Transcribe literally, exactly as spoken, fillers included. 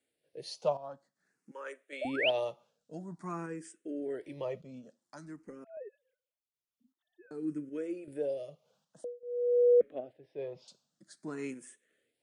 a stock might be uh, overpriced or it might be underpriced. So the way the hypothesis explains